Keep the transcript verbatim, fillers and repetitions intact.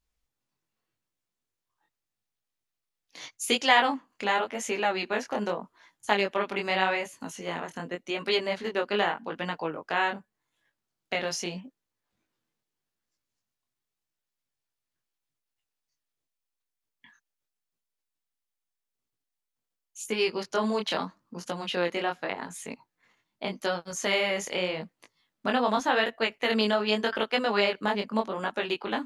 Sí, claro, claro que sí, la vi, pues, cuando salió por primera vez, hace ya bastante tiempo, y en Netflix veo que la vuelven a colocar, pero sí. Sí, gustó mucho, gustó mucho Betty la Fea, sí. Entonces, eh, bueno, vamos a ver qué termino viendo, creo que me voy a ir más bien como por una película.